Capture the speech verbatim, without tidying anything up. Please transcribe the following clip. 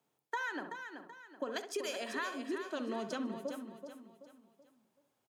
tanam ko laccire e haa hirtanno jamma fof